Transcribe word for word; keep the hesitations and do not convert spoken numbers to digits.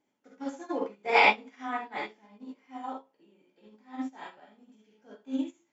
the person will be there anytime, like if I need help in in times that I got any difficulties